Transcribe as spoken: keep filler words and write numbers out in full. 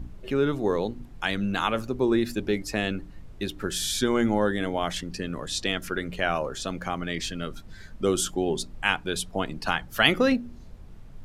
speculative world. I am not of the belief the Big Ten is pursuing Oregon and Washington or Stanford and Cal or some combination of those schools at this point in time. Frankly,